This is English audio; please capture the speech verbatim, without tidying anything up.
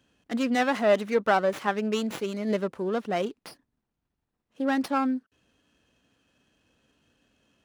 And you've never heard of your brothers having been seen in Liverpool of late?" he went on.